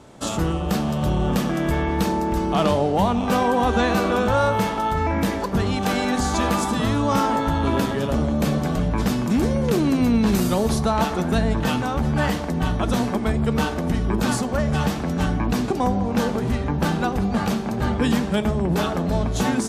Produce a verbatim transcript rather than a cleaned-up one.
I don't want no other love. Baby, it's just you I'm thinking of. Mmm, don't stop to thinking of me. I don't make a man feel this way. Come on over here, love me. You know what I want you to